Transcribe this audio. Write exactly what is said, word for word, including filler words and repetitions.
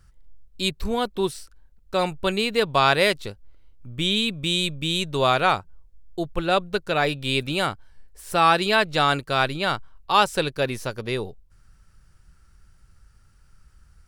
इत्थुआं तुस कंपनी दे बारे च बी बी बी द्वारा उपलब्ध कराई गेदियां सारियां जानकारियां हासल करी सकदे ओ।